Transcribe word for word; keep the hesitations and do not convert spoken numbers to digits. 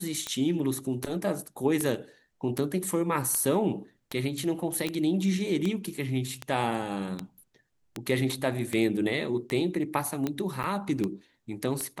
estímulos, com tanta coisa, com tanta informação, que a gente não consegue nem digerir o que que a gente está o que a gente está vivendo, né? O tempo ele passa muito rápido. Então, se